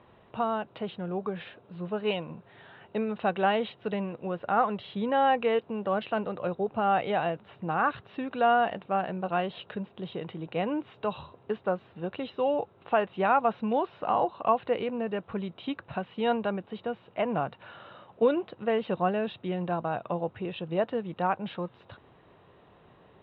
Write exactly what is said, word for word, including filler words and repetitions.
technologisch souverän. Im Vergleich zu den U S A und China gelten Deutschland und Europa eher als Nachzügler, etwa im Bereich künstliche Intelligenz. Doch ist das wirklich so? Falls ja, was muss auch auf der Ebene der Politik passieren, damit sich das ändert? Und welche Rolle spielen dabei europäische Werte wie Datenschutz,